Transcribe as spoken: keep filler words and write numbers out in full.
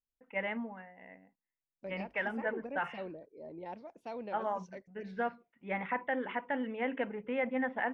كلام و يعني بجد الكلام ده حاساها مش مجرد صح. ساونا، يعني عارفه ساونا بس اه مش اكتر. بالظبط، يعني حتى ال... حتى المياه الكبريتيه دي انا سالت